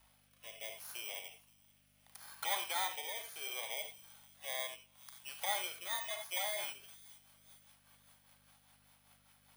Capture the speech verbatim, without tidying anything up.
and don't see any. Going down below sea level, um, you find there's not much land